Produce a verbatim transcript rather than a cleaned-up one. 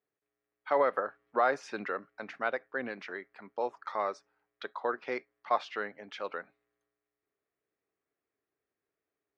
However, Reye's syndrome and traumatic brain injury can both cause decorticate posturing in children.